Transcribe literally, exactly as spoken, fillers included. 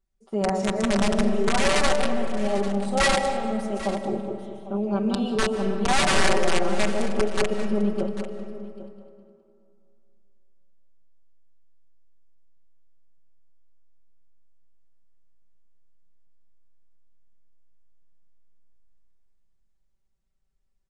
Este, hacer de manera individual, tener algún socio, no sé, con tu, algún amigo, familiar, o que es bonito.